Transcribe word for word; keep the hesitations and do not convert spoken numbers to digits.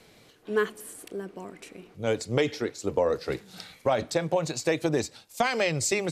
Maths laboratory. No, it's Matrix laboratory. Right, ten points at stake for this. Famine seems